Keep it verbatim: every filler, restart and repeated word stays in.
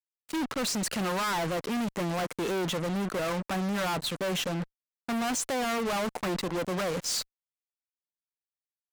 Few persons can arrive at anything like the age of a Negro by mere observation, unless they are well acquainted with the race.